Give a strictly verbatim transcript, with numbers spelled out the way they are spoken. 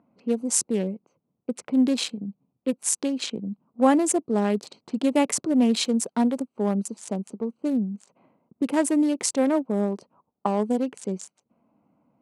of the spirit, its condition, its station, one is obliged to give explanations under the forms of sensible things, because in the external world all that exists